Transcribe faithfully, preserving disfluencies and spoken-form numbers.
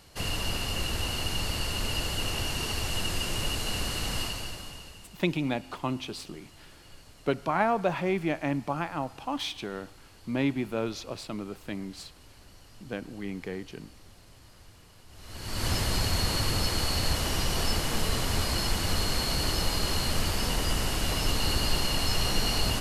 Thinking that consciously. But by our behavior and by our posture, maybe those are some of the things that we engage in.